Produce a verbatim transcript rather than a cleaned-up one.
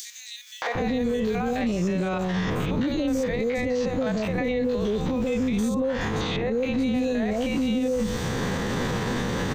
ये वीडियो रहेगा मुझे फेक कैसे अच्छे लगे दोस्तों के वीडियो शेयर कीजिए, लाइक कीजिए।